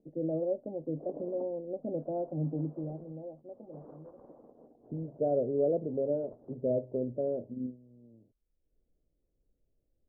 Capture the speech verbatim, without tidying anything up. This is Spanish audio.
porque la verdad como que casi no, no se notaba como publicidad ni nada, no como la primera. Sí, claro, igual la primera, si te das cuenta, mmm,